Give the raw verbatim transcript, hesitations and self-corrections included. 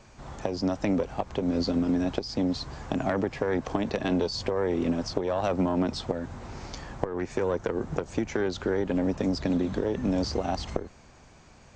has nothing but optimism. I mean, that just seems an arbitrary point to end a story. You know, so we all have moments where where we feel like the, the future is great and everything's going to be great, and those last for